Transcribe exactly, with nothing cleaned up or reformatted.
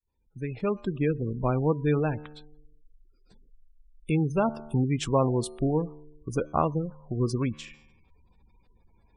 They held together by what they lacked. In that in which one was poor, the other was rich.